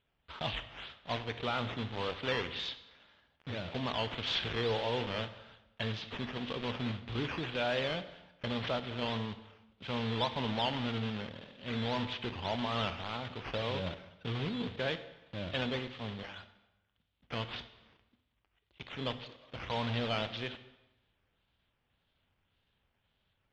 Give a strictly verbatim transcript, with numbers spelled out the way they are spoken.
als reclame doen voor vlees. Ja. Het komt me altijd schril over. En ik vind soms ook nog een brugjes rijden. En dan staat er zo'n zo'n lachende man met een enorm stuk ham aan haar haak of zo. Ja. Zo kijk. Ja. En dan denk ik van, ja, dat... Ik vind dat gewoon een heel raar gezicht.